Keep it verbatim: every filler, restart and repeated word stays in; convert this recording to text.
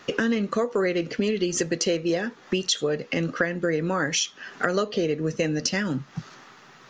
The unincorporated communities of Batavia, Beechwood, and Cranberry Marsh are located within the town.